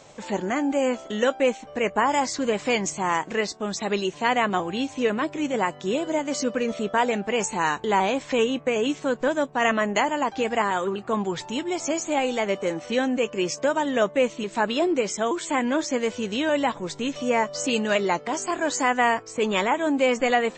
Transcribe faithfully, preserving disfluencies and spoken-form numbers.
Fernández López prepara su defensa, responsabilizar a Mauricio Macri de la quiebra de su principal empresa. La F I P hizo todo para mandar a la quiebra a Aul Combustibles S A y la detención de Cristóbal López y Fabián de Sousa no se decidió en la justicia, sino en la Casa Rosada, señalaron desde la defensa.